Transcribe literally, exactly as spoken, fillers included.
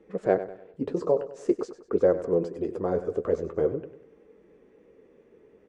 In fact, it has got six chrysanthemums in its mouth at the present moment.